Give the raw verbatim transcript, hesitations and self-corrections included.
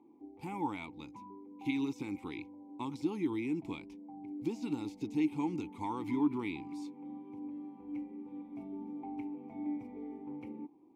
Power outlet, keyless entry, auxiliary input. Visit us to take home the car of your dreams.